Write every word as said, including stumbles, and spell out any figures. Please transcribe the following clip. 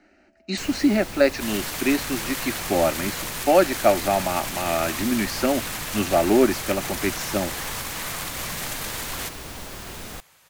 Isso se reflete nos preços de que forma? Isso pode causar uma, uma diminuição nos valores pela competição?